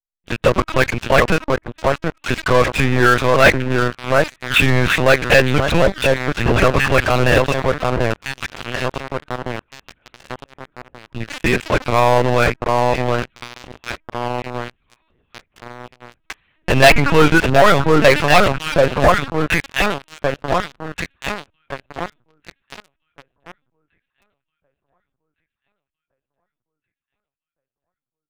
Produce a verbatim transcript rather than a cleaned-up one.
double click and select it, click and select it, just go to your select your right, choose select edge with select, and double click on it, double click on it, double click on it. You can see it selected all the way, all the way, all the way. And that concludes it, and that concludes it, thanks for watching, thanks for watching.